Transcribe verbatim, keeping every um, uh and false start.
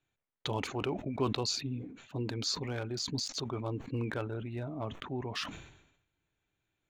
Dort wurde Ugo Dossi von dem Surrealismus zugewandten Galleria Arturos